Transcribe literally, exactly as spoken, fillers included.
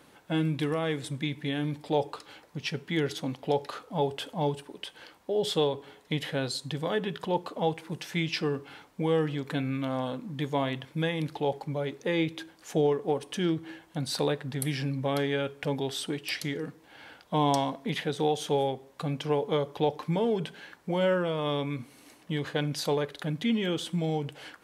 and derives B P M clock, which appears on clock out output. Also, it has divided clock output feature, where you can uh, divide main clock by eight, four or two and select division by a toggle switch here. Uh, it has also control uh, clock mode, where um, you can select continuous mode